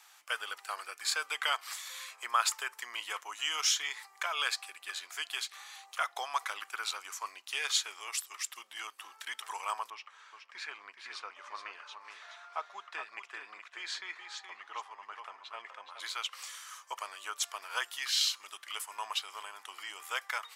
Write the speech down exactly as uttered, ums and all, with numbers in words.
πέντε λεπτά μετά τις έντεκα. Είμαστε έτοιμοι για απογείωση, καλές καιρικές συνθήκες και ακόμα καλύτερες ραδιοφωνικές εδώ στο στούντιο του τρίτου προγράμματος της ελληνικής ραδιοφωνίας. Ακούτε νυχτερινή πτήση, το μικρόφωνο μέχρι τα μεσάνυχτα μαζί σας, ο Παναγιώτης Παναγάκης, με το τηλέφωνο μας εδώ να είναι το δύο δέκα